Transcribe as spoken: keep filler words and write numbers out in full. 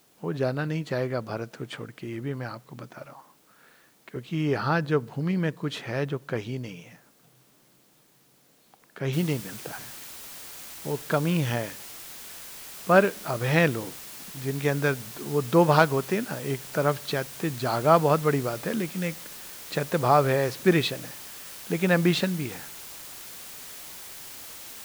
वो जाना नहीं चाहेगा भारत को छोड़ के, ये भी मैं आपको बता रहा हूँ, क्योंकि यहाँ जो भूमि में कुछ है जो कहीं नहीं है, कहीं नहीं मिलता है, वो कमी है। पर अब हैं लोग जिनके अंदर वो दो भाग होते हैं ना, एक तरफ चैत्य जागा बहुत बड़ी बात है, लेकिन एक चैत्य भाव है, एस्पिरेशन है, लेकिन एम्बिशन भी है।